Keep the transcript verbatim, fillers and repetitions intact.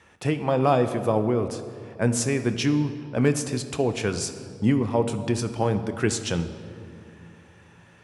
Take my life if thou wilt, and say the Jew amidst his tortures knew how to disappoint the Christian.